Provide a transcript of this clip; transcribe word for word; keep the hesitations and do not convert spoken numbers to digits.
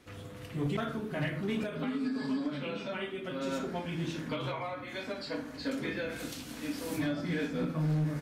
क्योंकि तो कनेक्ट नहीं कर पाएंगे तो हम नहीं पाएंगे पच्चीस को पब्लिकेशन। कल हमारा सर छब्बीस हजार तीन सौ उन्यासी है सर।